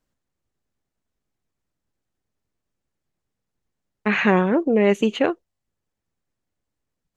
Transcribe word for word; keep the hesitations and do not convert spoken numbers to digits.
Ajá, ¿me habías dicho?